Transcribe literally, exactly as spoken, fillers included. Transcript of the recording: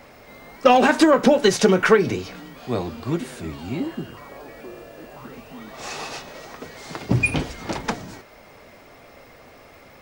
I'll have to report this to Macready. Well, good for you.